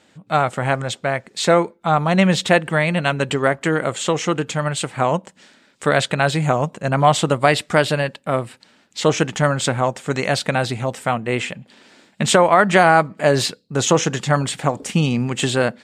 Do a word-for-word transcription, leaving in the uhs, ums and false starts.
uh, for having us back. So uh, my name is Ted Grain, and I'm the Director of Social Determinants of Health for Eskenazi Health, and I'm also the Vice President of Social Determinants of Health for the Eskenazi Health Foundation. And so our job as the Social Determinants of Health team, which is a